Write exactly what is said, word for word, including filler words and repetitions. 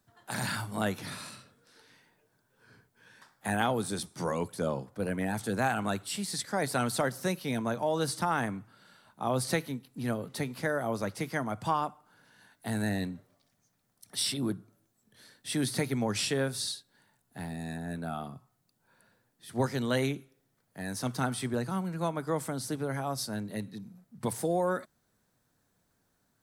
I'm like, and I was just broke though. But I mean, after that, I'm like, Jesus Christ. And I started thinking, I'm like, all this time, I was taking, you know, taking care, I was like, taking care of my pop. And then she would, she was taking more shifts and uh, she's working late. And sometimes she'd be like, oh, I'm going to go out with my girlfriend and sleep at her house. And, and before